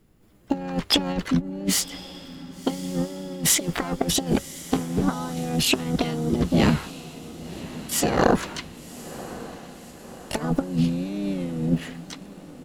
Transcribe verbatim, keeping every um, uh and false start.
Attack boost, and you lose your five percent and all your strength and yeah. So, how about you?